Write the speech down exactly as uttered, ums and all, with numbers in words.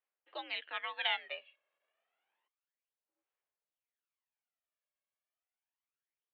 con el carro grande.